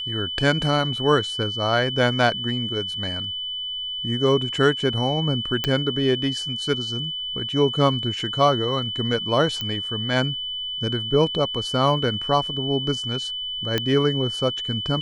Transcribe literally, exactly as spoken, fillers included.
"You're ten times worse," says I, "than that green goods man. You go to church at home and pretend to be a decent citizen, but you'll come to Chicago and commit larceny from men that have built up a sound and profitable business by dealing with such contemptible